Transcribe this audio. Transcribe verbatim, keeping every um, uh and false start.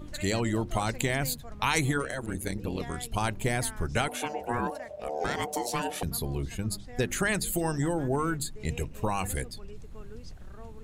Scale your podcast? I Hear Everything delivers podcast production, growth, and monetization solutions that transform your words into profit.